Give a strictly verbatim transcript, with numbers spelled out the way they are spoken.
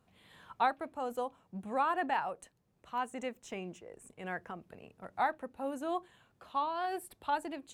Our proposal brought about positive changes in our company, or our proposal caused positive